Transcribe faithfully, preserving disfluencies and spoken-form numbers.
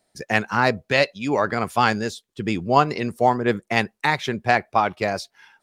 And I bet you are going to find this to be one informative and action-packed podcast